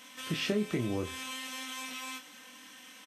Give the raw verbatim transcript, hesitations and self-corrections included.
for shaping wood.